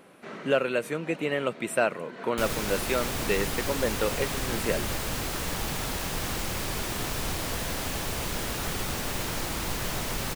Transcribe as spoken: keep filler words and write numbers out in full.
La relación que tienen los Pizarro con la fundación de este convento es esencial.